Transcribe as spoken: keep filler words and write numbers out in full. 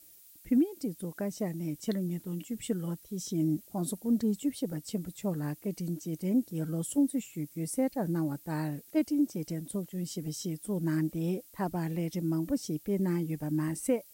피미티 조가샤네 칠년동 줍실로 티신 황소군디 줍시바 침부초라 게딘지den기로 송주슈규 세라나와달 게딘지den 조준시비시 조난디 타발레르망부시 비나유바마세